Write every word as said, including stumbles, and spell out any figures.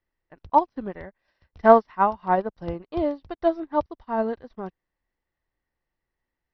An altimeter tells how high the plane is, but doesn't help the pilot as much.